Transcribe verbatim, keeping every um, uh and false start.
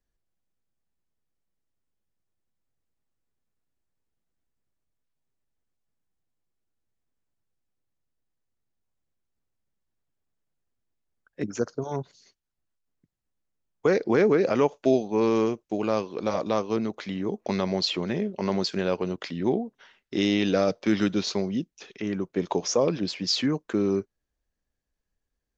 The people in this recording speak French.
Exactement. Ouais, ouais, ouais. Alors pour, euh, pour la, la, la Renault Clio qu'on a mentionné, on a mentionné la Renault Clio et la Peugeot deux cent huit et l'Opel Corsa, je suis sûr que